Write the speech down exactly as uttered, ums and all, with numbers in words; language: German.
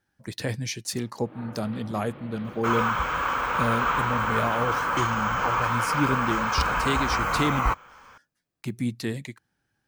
durch technische Zielgruppen dann in leitenden Rollen, äh, immer mehr auch in organisierende und strategische Themengebiete gekommen.